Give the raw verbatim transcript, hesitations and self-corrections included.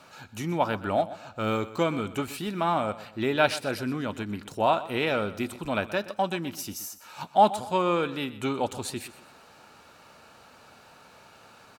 du noir et blanc, euh, comme deux films, hein, Les Lâches s'agenouillent en deux mille trois et euh, Des trous dans la tête en deux mille six. Entre les deux, entre ces films,